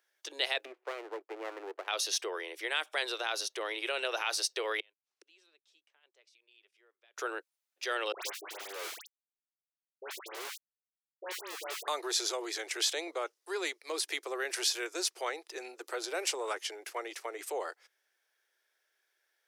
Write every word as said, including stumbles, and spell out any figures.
to have be friends like Benjamin with the House Historian. If you're not friends with the House Historian, you don't know the House Historian. These are the key contexts you need if you're a veteran journalist. Congress is always interesting, but really most people are interested at this point in the presidential election in twenty twenty-four.